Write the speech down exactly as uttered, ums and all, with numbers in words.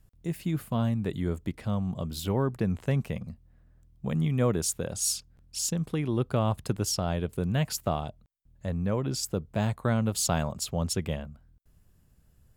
If you find that you have become absorbed in thinking, when you notice this, simply look off to the side of the next thought and notice the background of silence once again.